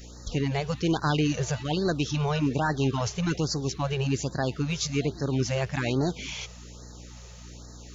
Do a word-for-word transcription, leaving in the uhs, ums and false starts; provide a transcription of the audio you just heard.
Negotin, ali zahvalila bih i mojim dragim gostima, to su gospodin Ivica Trajković, direktor Muzeja Krajine,